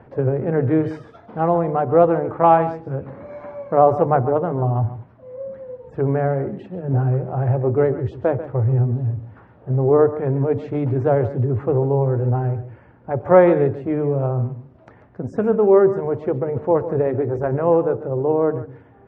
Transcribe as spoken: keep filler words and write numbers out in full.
to introduce not only my brother in Christ, but, but also my brother-in-law through marriage. And I, I have a great respect for him and, and the work in which he desires to do for the Lord. And I, I pray that you um, consider the words in which you'll bring forth today, because I know that the Lord